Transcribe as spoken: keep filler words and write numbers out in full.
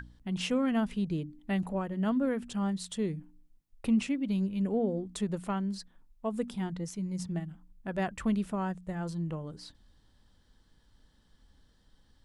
And sure enough he did, and quite a number of times too, contributing in all to the funds of the Countess in this manner, about twenty-five thousand dollars.